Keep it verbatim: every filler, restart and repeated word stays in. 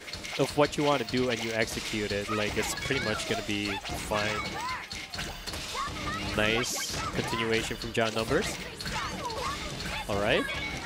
of what you want to do and you execute it, like it's pretty much gonna be fine. Nice continuation from John Numbers. Alright.